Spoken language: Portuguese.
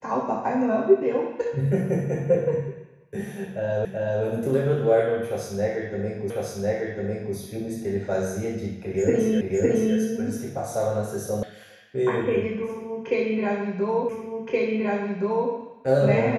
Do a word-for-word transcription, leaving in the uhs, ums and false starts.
Tá, o Papai Noel me deu. É muito lembra do Arnold Schwarzenegger também com Schwarzenegger também com os filmes que ele fazia de criança Sim, criança e as coisas sim. que passava na sessão. Meu Aquele Deus. do que ele engravidou, do que ele engravidou, Aham. né.